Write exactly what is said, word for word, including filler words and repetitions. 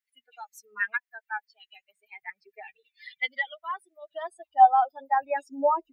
tetap semangat, tetap jaga kesehatan juga nih. Dan tidak lupa semoga segala urusan kalian semua